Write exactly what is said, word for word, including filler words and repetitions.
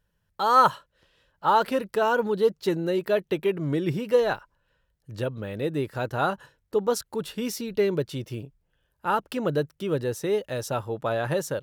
आह! आखिरकार मुझे चेन्नई का टिकट मिल ही गया। जब मैंने देखा था तो बस कुछ ही सीटें बची थीं। आपकी मदद की वजह से ऐसा हो पाया है, सर।